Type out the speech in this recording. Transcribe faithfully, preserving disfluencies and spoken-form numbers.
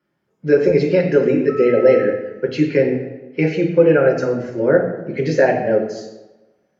The thing is, you can't delete the data later, but you can, if you put it on its own floor, you can just add notes.